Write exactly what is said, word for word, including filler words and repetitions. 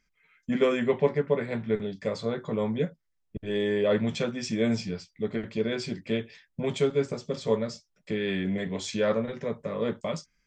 Y lo digo porque, por ejemplo, en el caso de Colombia, eh, hay muchas disidencias, lo que quiere decir que muchas de estas personas que negociaron el tratado de paz